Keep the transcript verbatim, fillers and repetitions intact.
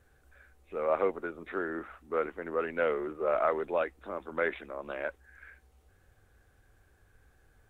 So I hope it isn't true, but if anybody knows, uh, I would like confirmation on that.